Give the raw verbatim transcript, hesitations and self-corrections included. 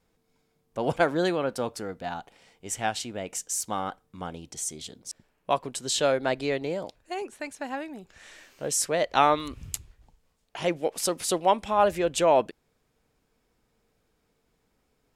But what I really want to talk to her about is how she makes smart money decisions. Welcome to the show, Maggie O'Neill. Thanks. Thanks for having me. No sweat. Um, hey, what, so so one part of your job